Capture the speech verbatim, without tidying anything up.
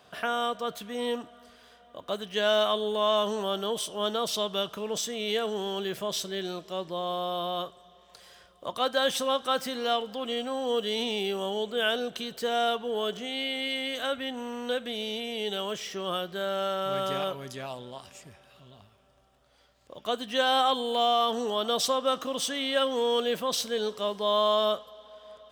أحاطت بهم، وقد جاء الله ونصب كرسيه لفصل القضاء، وقد أشرقت الأرض لنوره، ووضع الكتاب وجيء بالنبيين والشهداء وجاء, وجاء الله وقد جاء الله ونصب كرسيه لفصل القضاء،